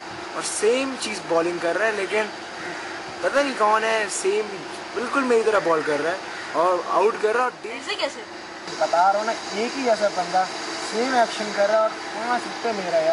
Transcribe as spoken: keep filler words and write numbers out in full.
और सेम चीज़ बॉलिंग कर रहा है, लेकिन पता नहीं कौन है, सेम बिल्कुल मेरी तरह बॉल कर रहा है और आउट कर रहा है। और कैसे बता रहा हूँ ना, एक ही जैसा बंदा सेम एक्शन कर रहा है और पाँच रुपये मेरा यार।